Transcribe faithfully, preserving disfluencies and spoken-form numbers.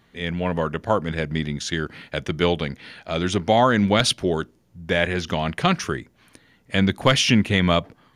in one of our department head meetings here at the building. Uh, there's a bar in Westport that has gone country. And the question came up,